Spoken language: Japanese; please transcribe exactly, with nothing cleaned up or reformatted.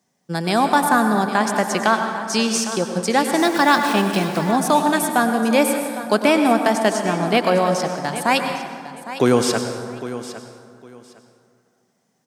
ネオバさんの私たちが自意識をこじらせながら偏見と妄想を話す番組です。ごてんの私たちなのでご容赦ください。ご容赦。